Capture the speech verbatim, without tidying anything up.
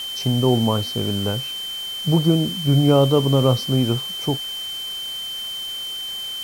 Çin'de olmayı sevirlər. Bugün dünyada buna rastlayırıq. Çox